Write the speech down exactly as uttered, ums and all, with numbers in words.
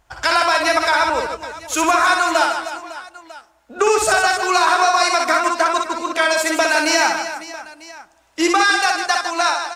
Kalaban niya makaamot. Sumahanong na. Dusa na kula hababay maghamot-hamot kukun ka na simbanan niya. Ibadat na kula.